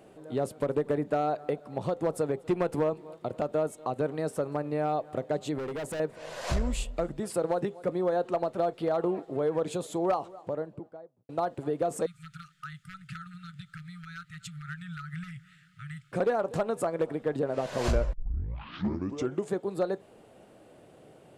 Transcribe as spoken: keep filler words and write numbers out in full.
या स्पर्धेकरिता एक महत्त्वाचं व्यक्तिमत्व अर्थातच आदरणीय सन्मान्य प्रकाशजी वेडगा साहेब। पियुष अगदी सर्वाधिक कमी वयातला मात्र खेळाडू, वय वर्ष सोळा, परंतु काय नाट वेगा सहित मात्र आयकॉन खेळाडूंना अगदी कमी वयात याची वर्णी लागली आणि खऱ्या अर्थानं चांगलं क्रिकेट ज्याने दाखवलं। चेंडू फेकून झाले